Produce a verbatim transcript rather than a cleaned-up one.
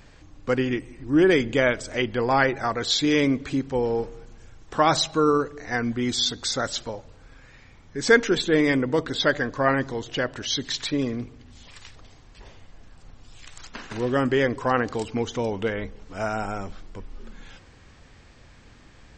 But he really gets a delight out of seeing people prosper and be successful. It's interesting in the book of Second Chronicles, chapter sixteen. We're going to be in Chronicles most all day. Uh,